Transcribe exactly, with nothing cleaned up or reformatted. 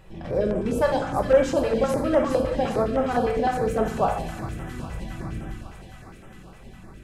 Mission operation impossible and घटना special squad.